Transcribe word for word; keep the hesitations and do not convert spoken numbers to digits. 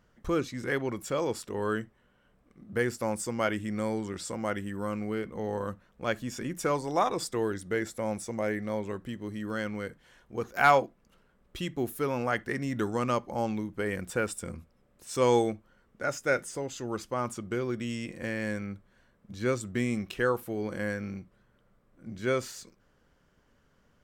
push. He's able to tell a story based on somebody he knows or somebody he run with, or like he said, he tells a lot of stories based on somebody he knows or people he ran with, without people feeling like they need to run up on Lupe and test him. So that's that social responsibility and just being careful and just